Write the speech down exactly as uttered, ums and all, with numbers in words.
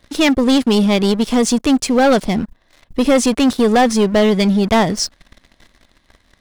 You can't believe me, Hetty, because you think too well of him. Because you think he loves you better than he does.